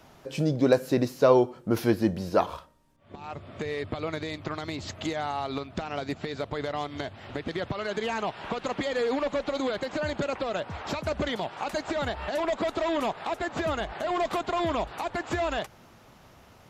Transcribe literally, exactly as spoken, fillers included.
La tunique de la Seleção me faisait bizarre. Parte il pallone dentro, una mischia, allontana la difesa, poi Veron mette via il pallone Adriano, contropiede, uno contro due, attenzione all'imperatore, salta il primo, attenzione, è uno contro uno, attenzione, è uno contro uno, attenzione!